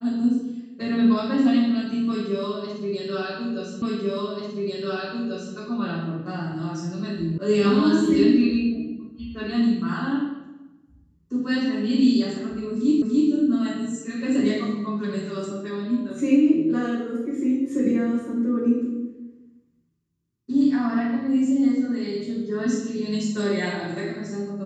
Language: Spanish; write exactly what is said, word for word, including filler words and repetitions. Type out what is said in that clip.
datos, pero me pongo a pensar en plan tipo yo escribiendo algo y tú haciendo, yo escribiendo algo y tú haciendo como la portada, ¿no? Haciéndome el dibujo. O digamos, si yo Ay, escribí una historia animada, tú puedes venir y hacer los dibujitos, ¿no? Entonces creo que sería como un complemento bastante bonito. sí, la verdad es que sí, sería bastante bonito. Y ahora que me dices eso, de hecho, yo escribí una historia, ahorita que me estás contando